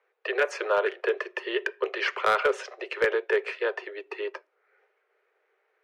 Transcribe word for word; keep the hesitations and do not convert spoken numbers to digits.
Die nationale Identität und die Sprache sind die Quelle der Kreativität.